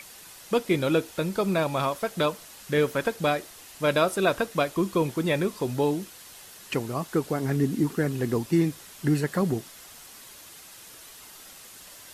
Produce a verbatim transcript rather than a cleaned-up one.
Bất kỳ nỗ lực tấn công nào mà họ phát động đều phải thất bại, và đó sẽ là thất bại cuối cùng của nhà nước khủng bố. Trong đó, cơ quan an ninh Ukraine lần đầu tiên đưa ra cáo buộc